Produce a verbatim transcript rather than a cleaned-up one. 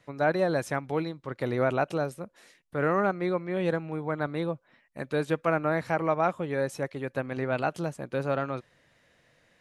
secundaria le hacían bullying porque le iba al Atlas, ¿no? Pero era un amigo mío y era muy buen amigo. Entonces yo para no dejarlo abajo, yo decía que yo también le iba al Atlas. Entonces ahora nos